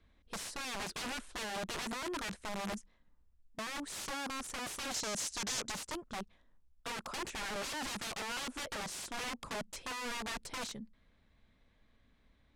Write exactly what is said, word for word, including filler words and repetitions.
His soul was overflowed, but with non-God feelings. No single sensation stood out distinctly. On the contrary, one felt another in a slow, continual rotation.